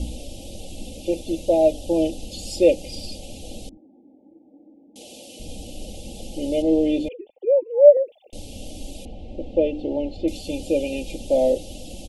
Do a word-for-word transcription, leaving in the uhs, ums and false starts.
fifty-five point six. Remember, we're using the plates are one sixteenth of an inch apart.